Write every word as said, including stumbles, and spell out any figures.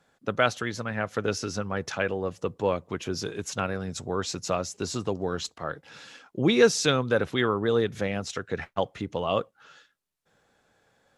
The best reason I have for this is in my title of the book, which is It's Not Aliens, Worse, It's Us. This is the worst part. We assume that if we were really advanced or could help people out,